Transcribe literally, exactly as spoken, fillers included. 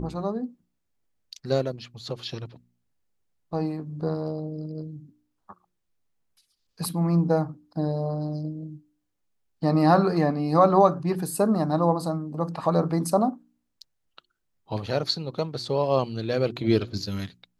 شلبي. لا لا، مش مصطفى شلبي. طيب آه، اسمه مين ده؟ آه، يعني هل يعني هو اللي هو كبير في السن؟ يعني هل هو مثلا دلوقتي حوالي أربعين سنة؟ هو مش عارف سنه كام، بس هو اه من اللعيبه الكبيره في الزمالك.